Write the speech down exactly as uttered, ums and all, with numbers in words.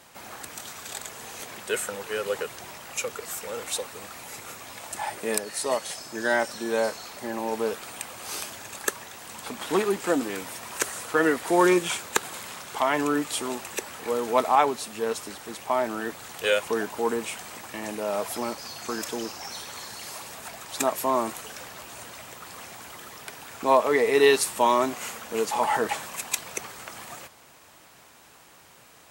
It'd be different if we had like a chunk of flint or something. Yeah, it sucks. You're gonna have to do that here in a little bit. Completely primitive. Primitive cordage, pine roots, or what I would suggest is, is pine root yeah. for your cordage, and uh, flint for your tool. It's not fun. Well, okay, it is fun, but it's hard.